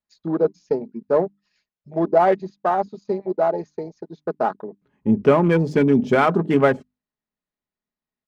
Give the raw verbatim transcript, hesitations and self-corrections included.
mistura de sempre. Então, mudar de espaço sem mudar a essência do espetáculo. Então, mesmo sendo um teatro, quem vai